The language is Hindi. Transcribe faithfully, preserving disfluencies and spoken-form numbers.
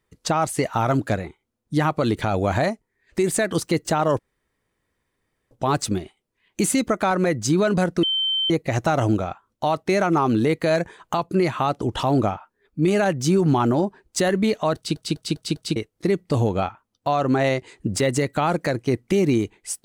चार से आरंभ करें। यहां पर लिखा हुआ है तिरसठ उसके चार और पांच में, इसी प्रकार मैं जीवन भर तुझे कहता रहूंगा और तेरा नाम लेकर अपने हाथ उठाऊंगा। मेरा जीव मानो चर्बी और चिक चिक चिक चिक चिक तृप्त होगा और मैं जय जयकार करके तेरी